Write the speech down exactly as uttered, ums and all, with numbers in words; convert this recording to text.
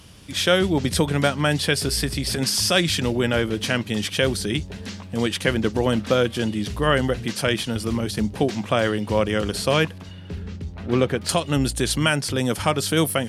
Show we'll be talking about Manchester City's sensational win over champions Chelsea, in which Kevin De Bruyne burgeoned his growing reputation as the most important player in Guardiola's side. We'll look at Tottenham's dismantling of Huddersfield thanks